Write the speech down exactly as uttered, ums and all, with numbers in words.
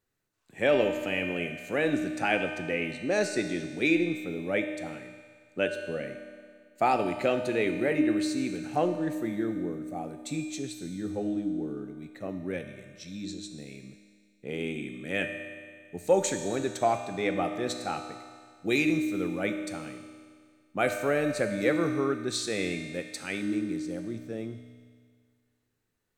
Hello, family and friends. The title of today's message is Waiting for the Right Time. Let's pray. Father, we come today ready to receive and hungry for your word. Father, teach us through your holy word, and we come ready in Jesus' name. Amen. Well, folks, are going to talk today about this topic, waiting for the right time. My friends, have you ever heard the saying that timing is everything?